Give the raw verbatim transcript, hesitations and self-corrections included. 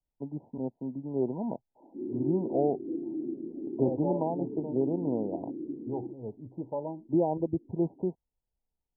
Ne düşünüyorsun bilmiyorum ama Green o gözünü maalesef veremiyor ya. Yok evet iki falan. Bir anda bir prestis